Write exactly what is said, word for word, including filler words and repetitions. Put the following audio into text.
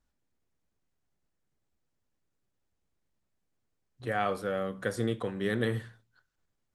Ya, o sea, casi ni conviene.